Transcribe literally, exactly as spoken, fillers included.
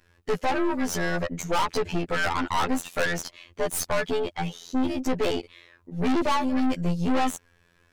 The Federal Reserve dropped a paper on August first that's sparking a heated debate, revaluing the U S